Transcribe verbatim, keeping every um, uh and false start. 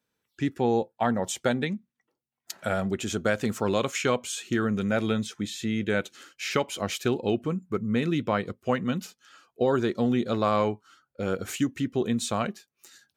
people are not spending, um, which is a bad thing for a lot of shops. Here in the Netherlands, we see that shops are still open, but mainly by appointment, or they only allow uh, a few people inside.